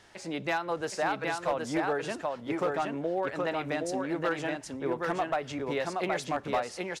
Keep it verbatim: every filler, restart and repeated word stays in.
And you download this app. It's called YouVersion. You click on More and then Events and YouVersion. It will come up by G P S in your smart device.